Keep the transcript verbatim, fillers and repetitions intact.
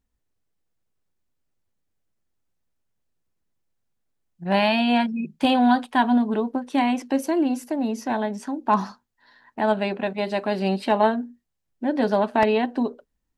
Véi, a gente- tem uma que tava no grupo que é especialista nisso, ela é de São Paulo. Ela veio pra viajar com a gente, ela, meu Deus, ela faria tudo.